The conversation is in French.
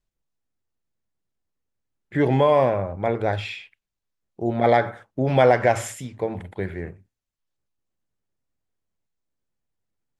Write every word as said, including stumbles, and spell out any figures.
Purement malgache ou, malag ou malagasy, comme vous préférez.